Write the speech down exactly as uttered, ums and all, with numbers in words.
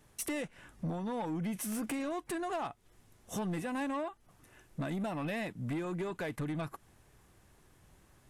して物を売り続けようっていうのが本音じゃないの？まあ今のね、美容業界取り巻く